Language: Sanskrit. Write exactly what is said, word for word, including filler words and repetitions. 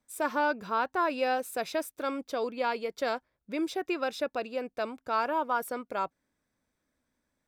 सः घाताय, सशस्त्रं चौर्याय च विंशतिवर्षपर्यन्तं कारावासं प्राप्नोत्।